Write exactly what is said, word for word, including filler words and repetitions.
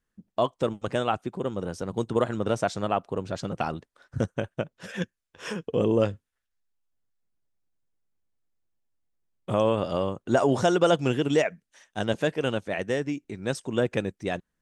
اكتر مكان العب فيه كوره المدرسه. انا كنت بروح المدرسه عشان العب كوره مش عشان اتعلم. والله. اه اه لا، وخلي بالك من غير لعب. انا فاكر انا في اعدادي الناس كلها كانت يعني